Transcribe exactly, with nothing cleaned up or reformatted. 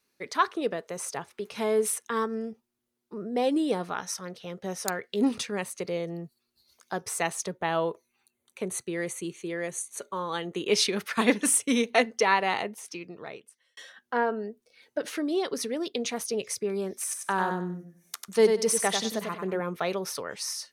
talking about this stuff because um, many of us on campus are interested in, obsessed about conspiracy theorists on the issue of privacy and data and student rights. Um, but for me, it was a really interesting experience, um, the, the discussions, discussions that happened around VitalSource